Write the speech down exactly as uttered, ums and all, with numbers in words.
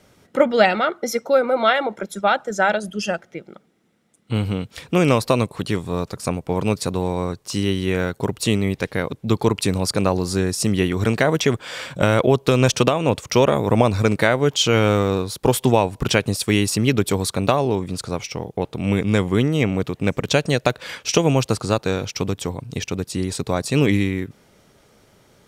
проблема, з якою ми маємо працювати зараз дуже активно. Угу. Ну і наостанок хотів так само повернутися до цієї корупційної таке до корупційного скандалу з сім'єю Гринкевичів. От нещодавно, от вчора, Роман Гринкевич спростував причетність своєї сім'ї до цього скандалу. Він сказав, що от ми не винні, ми тут не причетні. Так, що ви можете сказати щодо цього і щодо цієї ситуації? Ну і